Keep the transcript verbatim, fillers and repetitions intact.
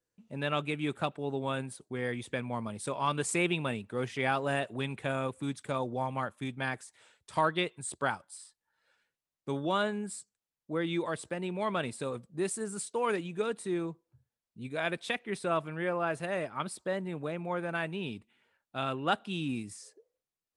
and then I'll give you a couple of the ones where you spend more money. So on the saving money, Grocery Outlet, Winco, Foods Co, Walmart, Food Max, Target, and Sprouts. The ones where you are spending more money. So if this is a store that you go to, you got to check yourself and realize, hey, I'm spending way more than I need. Uh, Lucky's,